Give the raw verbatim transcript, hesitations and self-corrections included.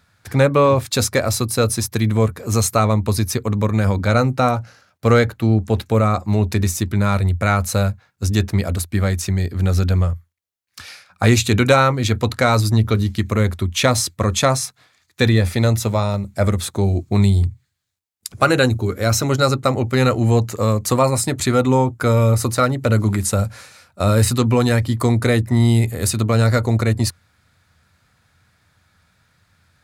Knebel v České asociaci Streetwork zastávám pozici odborného garanta projektu podpora multidisciplinární práce s dětmi a dospívajícími v N Z D M. A ještě dodám, že podcast vznikl díky projektu Čas pro čas, který je financován Evropskou unií. Pane Daňku, já se možná zeptám úplně na úvod, co vás vlastně přivedlo k sociální pedagogice, jestli to bylo nějaký konkrétní, jestli to byla nějaká konkrétní